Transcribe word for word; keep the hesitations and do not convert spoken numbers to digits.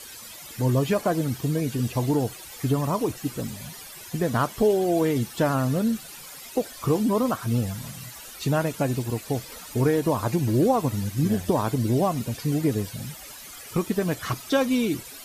뭐 러시아까지는 분명히 지금 적으로 규정을 하고 있기 때문에. 근데 나토의 입장은 꼭 그런 거는 아니에요. 지난해까지도 그렇고 올해도 아주 모호하거든요. 미국도 네. 아주 모호합니다. 중국에 대해서는. 그렇기 때문에 갑자기